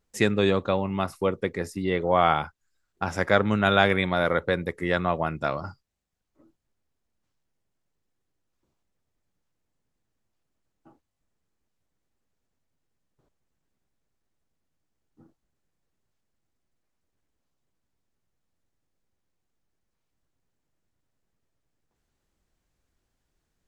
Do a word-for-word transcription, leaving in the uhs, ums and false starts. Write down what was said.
siendo yo que aún más fuerte que sí llegó a, a sacarme una lágrima de repente que ya no aguantaba.